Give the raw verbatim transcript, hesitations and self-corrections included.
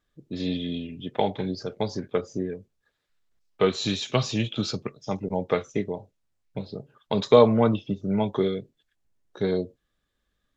J'ai j'ai pas entendu ça. Je pense que c'est passé. euh, bah, c'est- je pense que c'est juste tout simple- simplement passé, quoi. Je pense, euh, en tout cas, moins difficilement que, que,